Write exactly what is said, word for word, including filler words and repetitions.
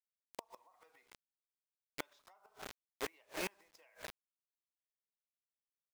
تفضل مرحبا بك. ماكش قادر ريح النادي نتاعك.